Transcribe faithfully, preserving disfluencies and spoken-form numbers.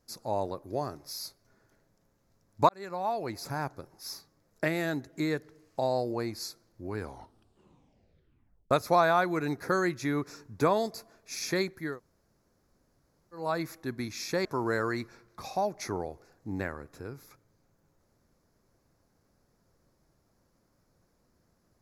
all at once. But it always happens, and it always will. That's why I would encourage you, don't shape your life to be temporary cultural narrative.